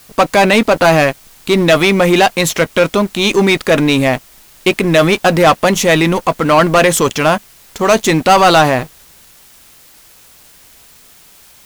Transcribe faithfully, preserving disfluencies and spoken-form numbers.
ਪੱਕਾ ਨਹੀਂ ਪਤਾ ਹੈ ਕਿ ਨਵੀਂ ਮਹਿਲਾ ਇੰਸਟ੍ਰਕਟਰ ਤੋਂ ਕੀ ਉਮੀਦ ਕਰਨੀ ਹੈ। ਇੱਕ ਨਵੀਂ ਅਧਿਆਪਨ ਸ਼ੈਲੀ ਨੂੰ ਅਪਣਾਉਣ ਬਾਰੇ ਸੋਚਣਾ ਥੋੜਾ ਚਿੰਤਾ ਵਾਲਾ ਹੈ।